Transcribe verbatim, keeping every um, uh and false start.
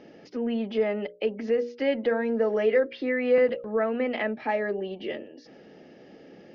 legion existed during the later period Roman Empire legions.